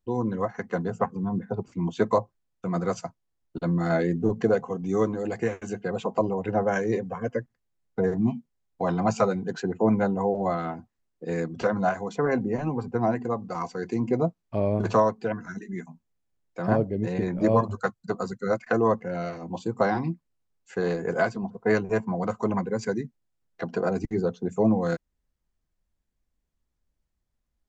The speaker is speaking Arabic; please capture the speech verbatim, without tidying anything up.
برضه ان الواحد كان بيفرح زمان بحصه الموسيقى في المدرسه، لما يدوك كده اكورديون يقول لك اعزف يا باشا وطلع ورينا بقى ايه ابداعاتك. فاهمني؟ ولا مثلا الاكسليفون ده اللي هو آه، بتعمل عليه، هو شبه البيانو بس بتعمل عليه كده بعصايتين كده، اه بتقعد تعمل عليه بيهم. اه تمام. جميل، آه، دي برضو اه. كانت بتبقى ذكريات حلوه كموسيقى يعني. في الآلات الموسيقيه اللي هي موجوده في كل مدرسه دي كانت بتبقى لذيذه، اكسليفون